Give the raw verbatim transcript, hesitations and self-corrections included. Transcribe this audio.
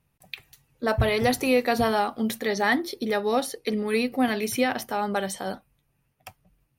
La parella estigué casada uns tres anys i llavors ell morí quan Alícia estava embarassada.